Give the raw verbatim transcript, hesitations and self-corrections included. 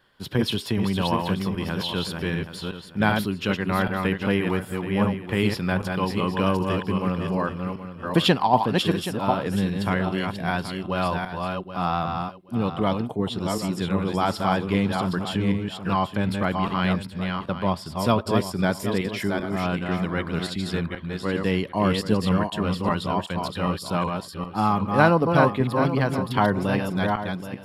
This Pacers team we know offensively has just been an absolute juggernaut. They play with one pace, and that's go, go, go. They've been one of the more efficient offenses uh, in the entire league as well. Uh, you know, throughout the course of the season, over the last five games, number two in offense, right behind the Boston Celtics, and that stayed true uh, during the regular season, where they are still number two as far as offense goes. So, um, and I know the Pelicans maybe had some tired legs in that